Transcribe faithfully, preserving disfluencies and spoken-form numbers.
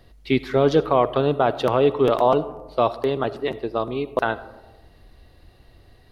تیتراژ کارتون بچه‌های کوه آلپ ساخته مجید انتظامی با